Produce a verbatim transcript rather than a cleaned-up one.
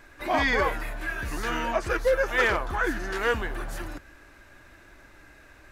Feel. I said, man, that's crazy. You hear me?